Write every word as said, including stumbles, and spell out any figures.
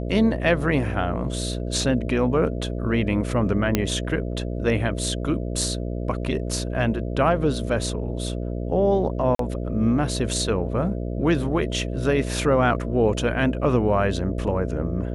"In every house," said Gilbert, reading from the manuscript, "they have scoops, buckets, and divers vessels, all of massive silver, with which they throw out water and otherwise employ them.